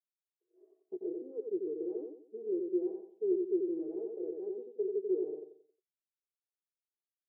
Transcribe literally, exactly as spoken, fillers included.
A partir del sisè grau només hi ha solució general per a casos particulars.